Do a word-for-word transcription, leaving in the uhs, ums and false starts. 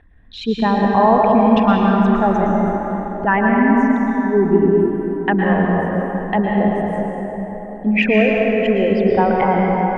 She found all Kieran Charnion's presents, diamonds, rubies, emeralds, amethysts, in short, jewels without end.